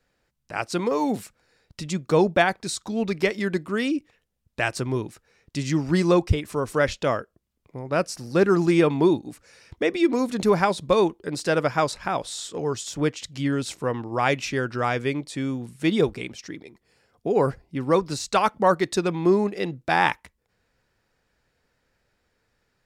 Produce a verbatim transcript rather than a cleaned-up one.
That's a move. Did you go back to school to get your degree? That's a move. Did you relocate for a fresh start? Well, that's literally a move. Maybe you moved into a houseboat instead of a house house, or switched gears from rideshare driving to video game streaming. Or you rode the stock market to the moon and back.